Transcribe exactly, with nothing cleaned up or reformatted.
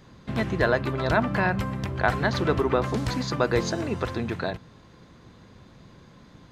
tidak lagi menyeramkan karena sudah berubah fungsi sebagai seni pertunjukan.